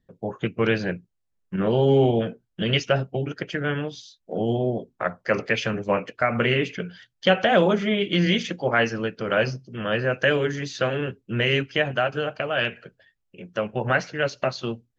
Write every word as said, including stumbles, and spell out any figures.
Porque, por exemplo, no, no início da República tivemos o, aquela questão do voto de cabresto, que até hoje existe currais eleitorais e tudo mais, e até hoje são meio que herdados daquela época. Então, por mais que já se passou